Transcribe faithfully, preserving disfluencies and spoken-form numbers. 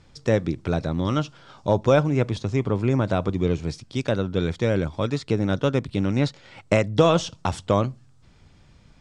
Στέμπη Πλαταμόνος, όπου έχουν διαπιστωθεί προβλήματα από την πυροσβεστική κατά τον τελευταίο έλεγχό της και δυνατότητα επικοινωνίας εντός αυτών